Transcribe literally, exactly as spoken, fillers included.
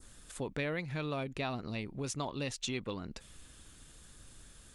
for bearing her load gallantly, was not less jubilant.